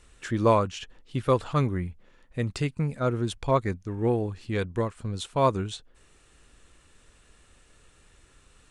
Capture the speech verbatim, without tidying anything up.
Tree-lodged, he felt hungry, and taking out of his pocket the roll he had brought from his father's,